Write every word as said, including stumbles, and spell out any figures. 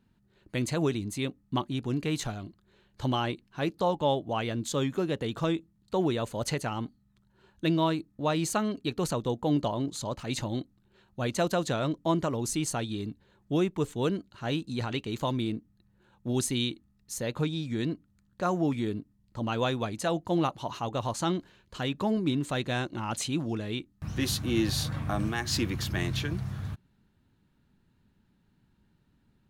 並且會連接墨爾本機場，同埋喺多個華人聚居嘅地區都會有火車站。另外，衛生亦都受到工黨所睇重。維州州長安德魯斯誓言會撥款喺以下呢幾方面：護士、社區醫院、救護員，同埋為維州公立學校嘅學生提供免費嘅牙齒護理。This is a massive expansion.